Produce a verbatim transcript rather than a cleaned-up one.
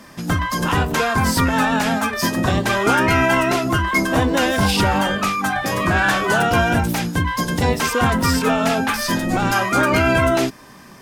I've got smiles and a laugh and a shout. My love tastes like slugs. My world